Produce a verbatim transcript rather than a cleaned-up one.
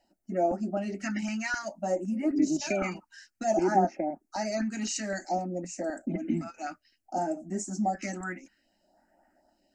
you know, he wanted to come hang out, but he didn't, didn't show. show. But didn't uh, show. I am going to share. I am going to share one photo. Uh, this is Mark Edward.